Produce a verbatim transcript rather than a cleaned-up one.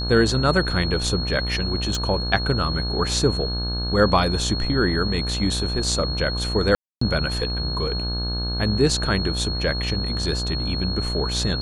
There is another kind of subjection which is called economic or civil, whereby the superior makes use of his subjects for their own benefit and good. And this kind of subjection existed even before sin.